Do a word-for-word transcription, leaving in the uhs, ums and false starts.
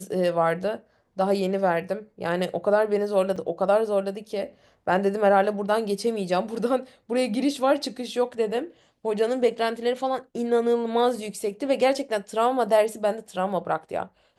e, vardı. Daha yeni verdim. Yani o kadar beni zorladı. O kadar zorladı ki ben dedim herhalde buradan geçemeyeceğim. Buradan buraya giriş var çıkış yok dedim. Hocanın beklentileri falan inanılmaz yüksekti ve gerçekten travma dersi bende travma bıraktı ya.